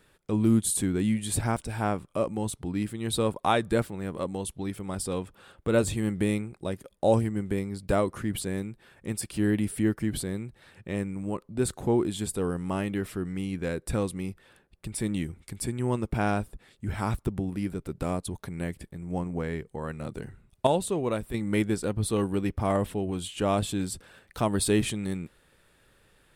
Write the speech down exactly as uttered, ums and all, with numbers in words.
alludes to, that you just have to have utmost belief in yourself. I definitely have utmost belief in myself, but as a human being, like all human beings, doubt creeps in, insecurity, fear creeps in, and what this quote is just a reminder for me that tells me, continue, continue on the path. You have to believe that the dots will connect in one way or another. Also, what I think made this episode really powerful was Josh's conversation and